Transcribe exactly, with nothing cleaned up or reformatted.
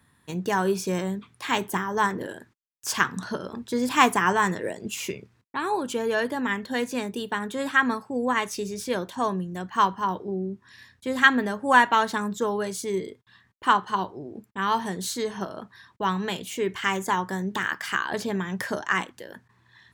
减掉一些太杂乱的场合，就是太杂乱的人群。然后我觉得有一个蛮推荐的地方，就是他们户外其实是有透明的泡泡屋，就是他们的户外包厢座位是泡泡屋，然后很适合网美去拍照跟打卡，而且蛮可爱的。